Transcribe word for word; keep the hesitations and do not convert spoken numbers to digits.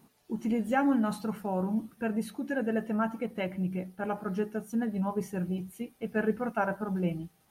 Utilizziamo il nostro forum per discutere delle tematiche tecniche, per la progettazione di nuovi servizi e per riportare problemi.